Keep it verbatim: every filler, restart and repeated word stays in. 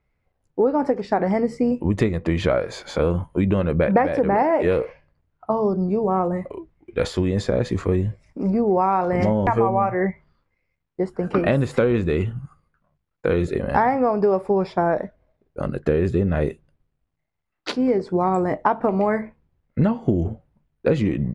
We're gonna take a shot of Hennessy. We taking three shots, so we doing it back, back to back. back? Yep. Oh, you wildin'. That's sweet and sassy for you. You wildin'. On, got my me? water, just in case. And it's Thursday. Thursday, man. I ain't gonna do a full shot. On the Thursday night. He is wildin'. I put more? No. That's you.